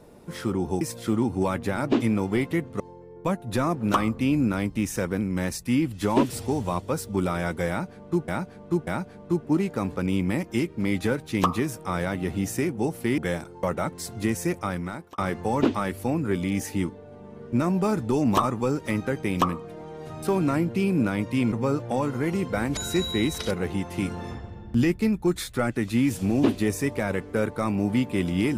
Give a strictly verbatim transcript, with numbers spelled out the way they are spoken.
शुरू हो शुरू हुआ जैब इनोवेटेड बट जब नाइनटीन नाइंटी सेवन में स्टीव जॉब्स को वापस बुलाया गया तो क्या तो क्या तो पूरी कंपनी में एक मेजर चेंजेस आया। यही से वो फेल गया। प्रोडक्ट्स जैसे आईमैक, आईपॉड, आईफोन रिलीज हुए। नंबर दो, Marvel entertainment. So nineteen ninety Marvel already bank से फेस कर रही थी, लेकिन कुछ स्ट्रैटेजीज मूव जैसे कैरेक्टर का मूवी के लिए